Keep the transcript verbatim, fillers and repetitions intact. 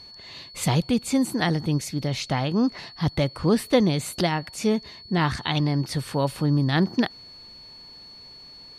Seit die Zinsen allerdings wieder steigen, hat der Kurs der Nestle-Aktie nach einem zuvor fulminanten